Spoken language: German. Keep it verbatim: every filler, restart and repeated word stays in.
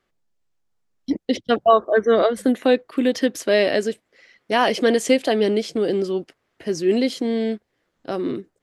Ich glaube auch, also es sind voll coole Tipps, weil, also ich, ja, ich meine, es hilft einem ja nicht nur in so persönlichen, ähm,